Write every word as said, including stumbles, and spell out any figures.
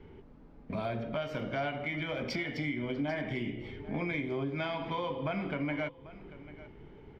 भाजपा सरकार की जो अच्छी अच्छी योजनाएं थी उन योजनाओं को बंद करने का